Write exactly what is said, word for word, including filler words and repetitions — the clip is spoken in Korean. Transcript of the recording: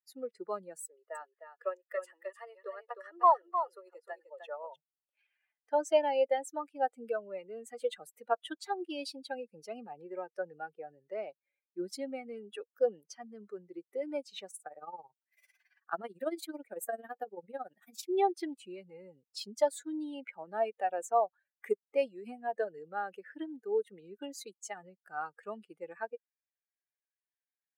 스물두 번이었습니다. 그러니까 잠깐 사 년 동안 딱 한 번 방송이 됐다는 거죠. 턴스 앤 아이의 댄스 몽키 같은 경우에는 사실 저스트팝 초창기에 신청이 굉장히 많이 들어왔던 음악이었는데 요즘에는 조금 찾는 분들이 뜸해지셨어요. 아마 이런 식으로 결산을 하다 보면 한 십 년쯤 뒤에는 진짜 순위 변화에 따라서 그때 유행하던 음악의 흐름도 좀 읽을 수 있지 않을까 그런 기대를 하게